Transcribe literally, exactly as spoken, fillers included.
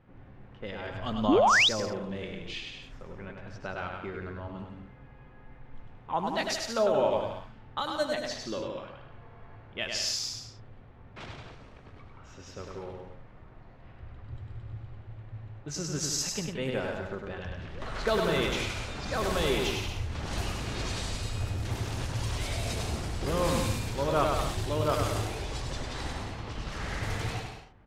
Okay, I've unlocked Skeletal Mage, so we're gonna test that out here in a moment. On the next floor! On the next floor! Yes! This is so cool. This is the second beta I've ever been in. Skeletal Mage! Skeletal Mage! Boom! Blow it up! Blow it up!